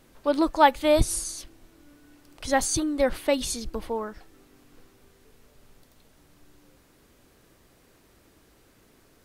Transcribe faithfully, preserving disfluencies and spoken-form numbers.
would look like this, because I've seen their faces before.